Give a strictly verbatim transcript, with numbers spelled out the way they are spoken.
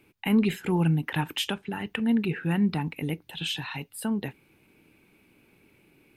Eingefrorene Kraftstoffleitungen gehören dank elektrischer Heizung der